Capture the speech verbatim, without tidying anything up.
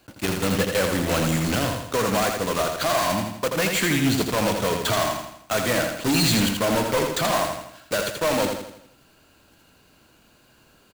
Give them to everyone you know. Go to my pillow dot com, but make sure you use the promo code Tom. Again, please use promo code Tom. That's promo